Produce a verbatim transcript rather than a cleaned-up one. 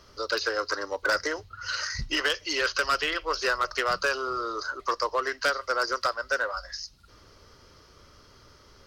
tot això ja ho tenim operatiu. I bé, i este matí doncs, ja hem activat el, el protocol intern de l'Ajuntament de Nevades.